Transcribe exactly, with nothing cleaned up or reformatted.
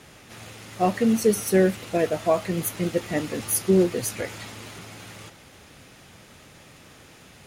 Hawkins is served by the Hawkins Independent School District.